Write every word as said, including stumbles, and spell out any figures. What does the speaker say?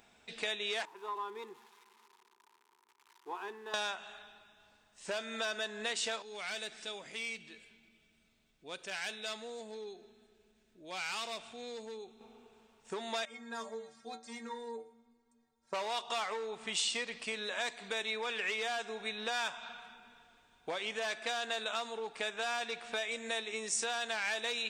ليحذر منه، وأن ثم من نشأوا على التوحيد وتعلموه وعرفوه ثم إنهم فتنوا فوقعوا في الشرك الأكبر والعياذ بالله. وإذا كان الأمر كذلك فإن الإنسان عليه